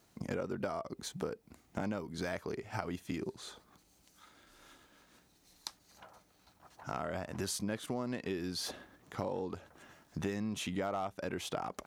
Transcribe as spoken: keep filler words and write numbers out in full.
at other dogs, but I know exactly how he feels. Alright, this next one is called Then She Got Off at Her Stop.